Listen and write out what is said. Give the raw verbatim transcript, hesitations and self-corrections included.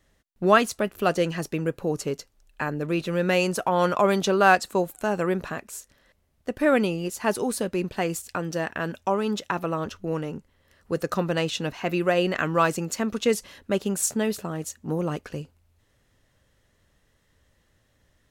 Widespread flooding has been reported, and the region remains on orange alert for further impacts. The Pyrenees has also been placed under an orange avalanche warning, with the combination of heavy rain and rising temperatures making snowslides more likely.